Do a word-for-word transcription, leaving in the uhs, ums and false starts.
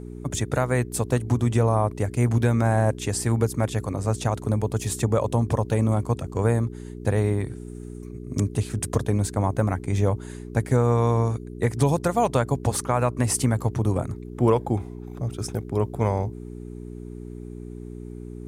připravit, co teď budu dělat, jaký bude merch, jestli vůbec merch jako na začátku, nebo to čistě bude o tom proteinu jako takovým, který těch proteinů dneska máte mraky, že jo. Tak jak dlouho trvalo to jako poskládat, než s tím jako půjdu ven? Půl roku, no, přesně půl roku, no.